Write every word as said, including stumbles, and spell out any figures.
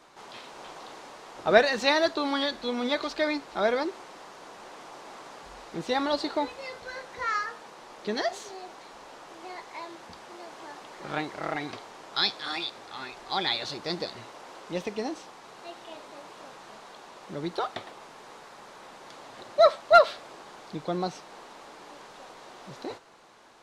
A ver, enséñale tus, muñe tus muñecos, Kevin. A ver, ven. Enséñamelos, hijo. ¿Quién es? Ring, ring. Ay, ay, ay. Hola, yo soy Tenten. ¿Y este quién es? ¿Lobito? ¡Uf, uf! ¿Y cuál más? ¿Este?